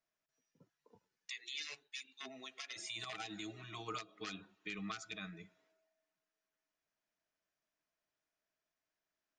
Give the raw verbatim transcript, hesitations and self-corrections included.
Tenía un pico muy parecido al de un loro actual, pero más grande.